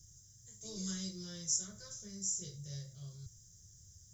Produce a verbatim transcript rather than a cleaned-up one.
Oh, my my Saka friend said that um